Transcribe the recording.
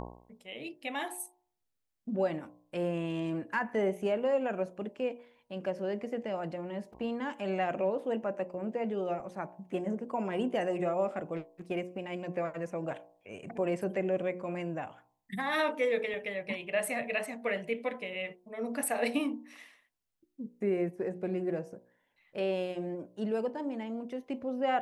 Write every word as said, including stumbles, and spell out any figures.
Ok, ¿qué más? Bueno, em, ah, te decía lo del arroz porque en caso de que se te vaya una espina, el arroz o el patacón te ayuda, o sea, tienes que comer y te ayuda a bajar cualquier espina y no te vayas a ahogar. Eh, por eso te lo recomendaba. Ah, ok, ok, ok, ok. Gracias, gracias por el tip porque uno nunca sabe. Sí, es, es peligroso. Em, y luego también hay muchos tipos de